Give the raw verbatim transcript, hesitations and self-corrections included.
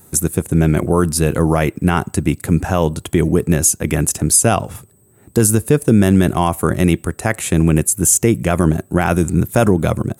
As the Fifth Amendment words it, a right not to be compelled to be a witness against himself. Does the Fifth Amendment offer any protection when it's the state government rather than the federal government